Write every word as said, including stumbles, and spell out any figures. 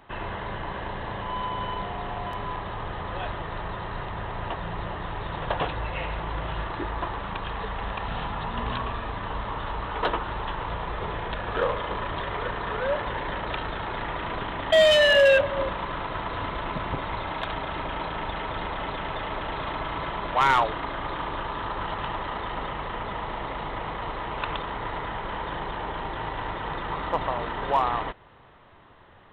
Wow. Oh, wow.